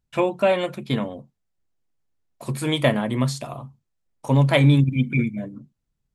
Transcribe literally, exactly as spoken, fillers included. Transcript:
紹介の時のコツみたいなのありました？このタイミングで行くみたいな。